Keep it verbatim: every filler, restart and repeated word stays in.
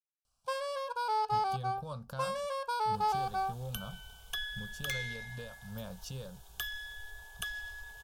I kin kwon kan mucele ki bunga, mucele aye dek me acel.